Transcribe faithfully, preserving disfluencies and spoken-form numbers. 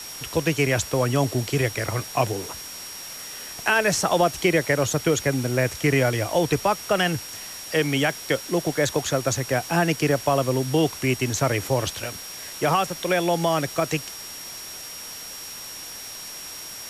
kotikirjastoon jonkun kirjakerhon avulla. Äänessä ovat kirjakerhossa työskennelleet kirjailija Outi Pakkanen, Emmi Jäkkö Lukukeskukselta sekä äänikirjapalvelu BookBeatin Sari Forström. Ja haastattelujen lomaan Kati